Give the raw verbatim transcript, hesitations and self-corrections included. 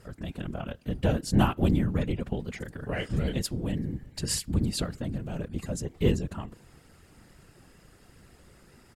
start thinking about it. It does not when you're ready to pull the trigger. Right, right. It's when, just when you start thinking about it, because it is a conversation.